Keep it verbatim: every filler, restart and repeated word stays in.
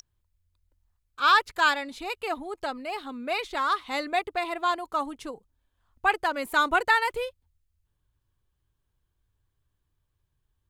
આ જ કારણ છે કે હું તમને હંમેશા હેલ્મેટ પહેરવાનું કહું છું, પણ તમે સાંભળતા નથી.